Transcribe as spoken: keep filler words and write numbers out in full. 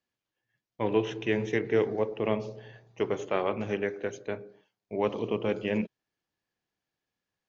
Олус киэҥ сиргэ уот туран, чугастааҕа наһыылыактарстан, уот утута диэн